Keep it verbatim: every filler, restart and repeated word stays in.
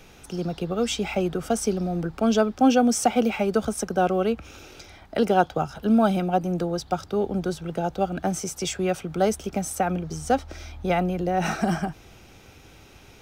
اللي ما كيبغيوش يحيدوا فاسيلمون بالبونجا بالبونجا مستحيل يحيدوا، خاصك ضروري الكغاتوار. المهم غادي ندوز بارتو وندوز بالكغاتوار، نانسيستي شويه في البلايص اللي كنستعمل بزاف يعني